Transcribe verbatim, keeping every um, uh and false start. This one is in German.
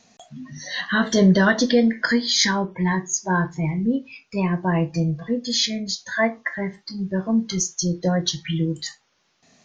Auf dem dortigen Kriegsschauplatz war Fermi der bei den britischen Streitkräften berühmteste deutsche Pilot.